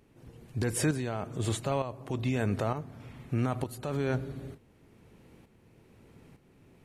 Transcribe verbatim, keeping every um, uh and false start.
Decyzja została podjęta na podstawie